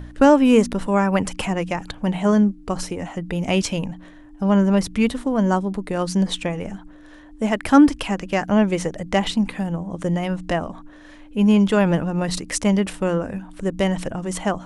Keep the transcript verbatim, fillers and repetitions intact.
Twelve years before I went to Kattegat, when Helen Bossier had been eighteen, and one of the most beautiful and lovable girls in Australia, there had come to Kattegat on a visit a dashing colonel of the name of Bell, in the enjoyment of a most extended furlough for the benefit of his health.